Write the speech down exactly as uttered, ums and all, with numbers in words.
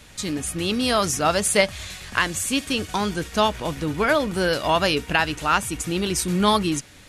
snimio, zove se I'm Sitting on the Top of the World. Ovaj pravi klasik snimili su mnogi